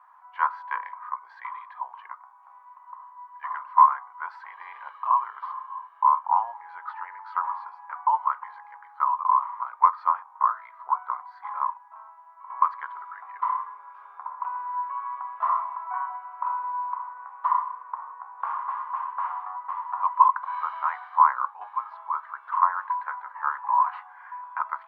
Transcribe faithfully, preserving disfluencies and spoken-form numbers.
Jesting from the C D told you. You can find this C D and others on all music streaming services, and all my music can be found on my website, R E four dot co. Let's get to the review. The book, The Night Fire, opens with retired Detective Harry Bosch at the